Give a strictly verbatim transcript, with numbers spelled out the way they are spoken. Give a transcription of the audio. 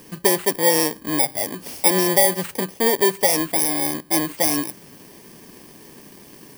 basically nothing. I mean, they're just completely staying silent and staying